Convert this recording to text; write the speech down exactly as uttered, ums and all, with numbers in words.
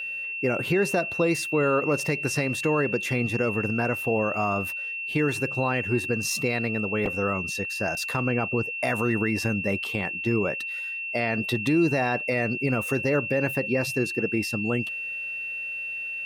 you know, here's that place where let's take the same story, but change it over to the metaphor of here's the client who's been standing in the way of their own success, coming up with every reason they can't do it. And to do that, and, you know, for their benefit, yes, there's going to be some link